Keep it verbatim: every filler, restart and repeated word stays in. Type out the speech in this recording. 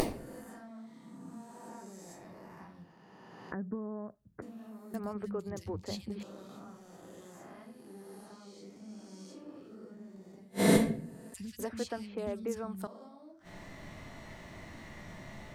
Albo mam wygodne buty. Zachwycam się bieżącą